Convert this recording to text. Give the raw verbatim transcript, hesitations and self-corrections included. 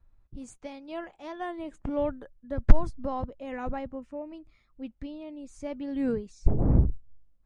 His tenure Allen explored the post-Bob era by performing with pianist Seby Lewis.